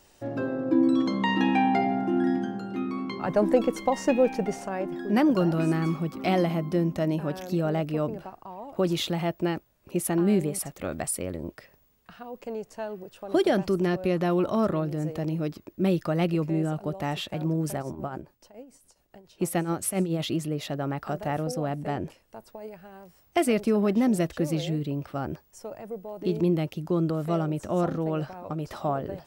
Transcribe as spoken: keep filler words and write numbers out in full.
Nem gondolnám, hogy el lehet dönteni, hogy ki a legjobb, hogy is lehetne, hiszen művészetről beszélünk. Hogyan tudnál például arról dönteni, hogy melyik a legjobb műalkotás egy múzeumban? Hiszen a személyes ízlésed a meghatározó ebben. Ezért jó, hogy nemzetközi zsűrink van. Így mindenki gondol valamit arról, amit hall.